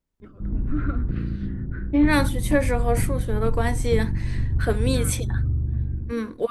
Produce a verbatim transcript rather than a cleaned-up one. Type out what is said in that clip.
听上去确实和数学的关系很密切。嗯，我